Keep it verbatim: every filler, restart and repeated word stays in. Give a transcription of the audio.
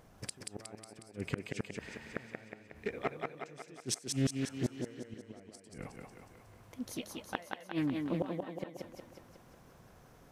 to rise to the occasion. I'm interested to see where you rise to. Thank you. I mean,